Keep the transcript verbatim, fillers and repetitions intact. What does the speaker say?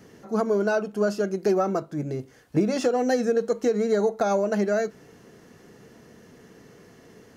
ku hamwe na arutu acio angĩ Ngai wa matu-inĩ rĩrĩa cio na ithuĩ nĩ tũkĩrĩire gũkawona hĩndĩ